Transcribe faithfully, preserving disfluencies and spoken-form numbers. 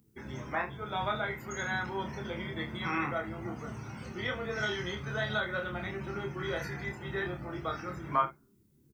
Match जो लावा lights वगैरह हैं वो उससे लगी हुई देखी है अपनी गाड़ियों के ऊपर, तो ये मुझे जरा यूनिक डिजाइन लग रहा था। मैंने कहा चलो थोड़ी ऐसी चीज की जाए जो थोड़ी बाकी